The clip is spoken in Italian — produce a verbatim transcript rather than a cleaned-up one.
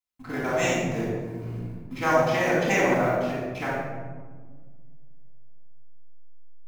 Concretamente, mhmm, diciamo c'è c'è una c'è c'è an